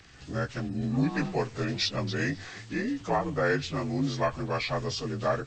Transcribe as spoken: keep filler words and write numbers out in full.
né, que é muito importante também. E, claro, da Edna Nunes lá com a Embaixada Solidária,